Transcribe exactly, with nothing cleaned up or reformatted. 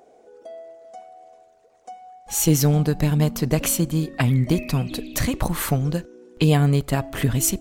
Ces ondes permettent d'accéder à une détente très profonde et à un état plus réceptif.